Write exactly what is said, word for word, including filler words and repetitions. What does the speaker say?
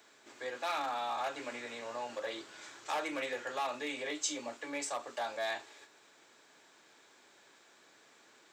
பேர் தான் ஆதி மனிதனின் உணவு முறை. ஆதி மனிதர்கள்லாம் வந்து இறைச்சியை மட்டுமே சாப்பிட்டாங்க.